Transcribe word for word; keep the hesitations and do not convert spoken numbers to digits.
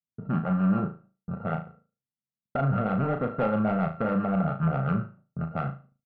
ที่อันนี้นะครับปัญหาที่เราจะเจอมาเจอมาหนักหนานะครับ